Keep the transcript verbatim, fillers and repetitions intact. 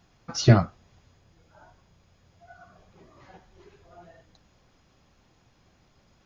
tiens